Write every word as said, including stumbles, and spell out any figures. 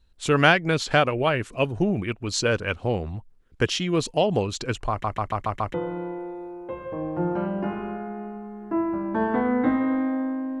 Sir Magnus had a wife of whom it was said at home that she was almost as pot pot pot pot pot pot.